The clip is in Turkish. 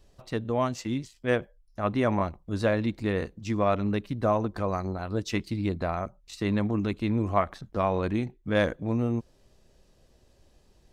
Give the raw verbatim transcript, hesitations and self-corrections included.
Doğanşehir ve Adıyaman özellikle civarındaki dağlık alanlarda Çekirge Dağı, işte yine buradaki Nurhak Dağları ve bunun